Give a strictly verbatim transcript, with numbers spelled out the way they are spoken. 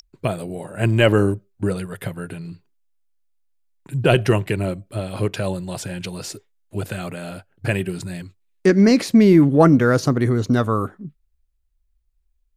by the war and never really recovered, and died drunk in a, a hotel in Los Angeles without a penny to his name. It makes me wonder, as somebody who has never